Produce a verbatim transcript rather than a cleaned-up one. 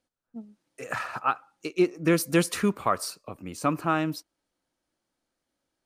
Mm. Eh, I it it there's there's two parts of me. Sometimes